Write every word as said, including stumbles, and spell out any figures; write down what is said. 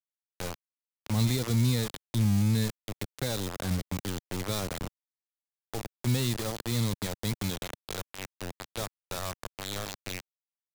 Man lever mer inne i sig själv än ute i världen. Och för mig, det är nog jag tänkte nu.